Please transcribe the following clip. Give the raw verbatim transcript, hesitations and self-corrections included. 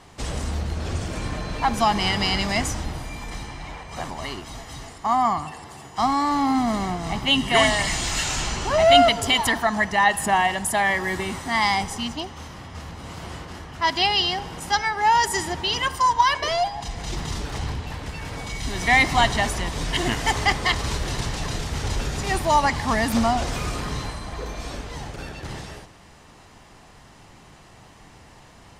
I was on anime anyways. Level eight. Oh. Oh. I think the, I think the tits are from her dad's side. I'm sorry, Ruby. Uh, excuse me? How dare you? Summer Rose is a beautiful woman. She was very flat-chested. She has a lot of charisma.